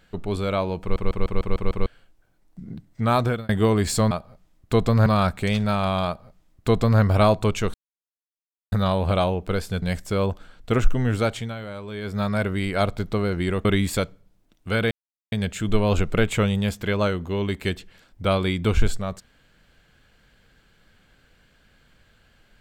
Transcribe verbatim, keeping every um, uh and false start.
pozeralo pro, pro, pro, pro, pro, pro, pro. Nádherné góly Sona, Tottenham a Kanea. Tottenham hral to, čo chcel, hral presne nechcel. Trošku mi už začínajú aj liesť na nervy Artetové výroky, ktorý sa verejne čudoval, že prečo oni nestrieľajú góly, keď dali do šestnástich.